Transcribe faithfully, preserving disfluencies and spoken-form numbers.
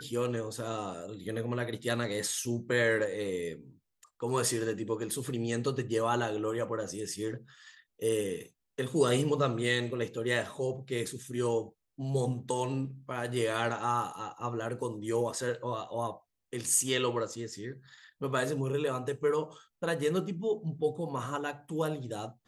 religiones, o sea, religiones como la cristiana, que es súper, eh, ¿cómo decirte? Tipo que el sufrimiento te lleva a la gloria, por así decir. Eh, el judaísmo también, con la historia de Job, que sufrió un montón para llegar a, a hablar con Dios o a, hacer, o a, o a el cielo, por así decir. Me parece muy relevante, pero trayendo tipo un poco más a la actualidad,